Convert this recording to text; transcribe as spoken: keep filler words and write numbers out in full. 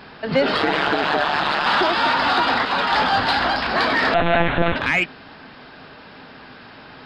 This... I...